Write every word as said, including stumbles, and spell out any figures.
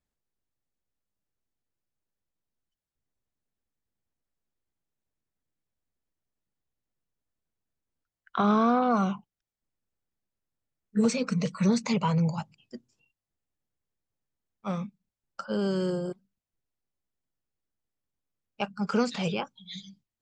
아, 요새 근데 그런 스타일 많은 것 같아. 그치? 응. 그, 약간 그런 스타일이야?